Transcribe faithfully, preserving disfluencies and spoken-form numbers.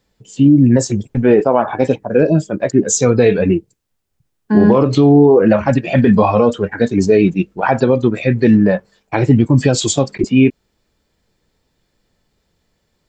في الناس اللي بتحب طبعا الحاجات الحراقه، فالاكل الاسيوي ده يبقى ليه. امم. وبرضو لو حد بيحب البهارات والحاجات اللي زي دي، وحد برضو بيحب ال- الحاجات اللي بيكون فيها صوصات كتير